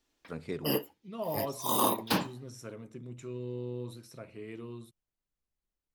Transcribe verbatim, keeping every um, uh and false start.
extranjero. No, sí, hay muchos, necesariamente muchos extranjeros.